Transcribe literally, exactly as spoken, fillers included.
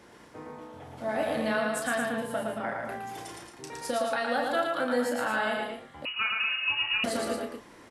Alright, and now it's time for the fun part. So I left off on this eye.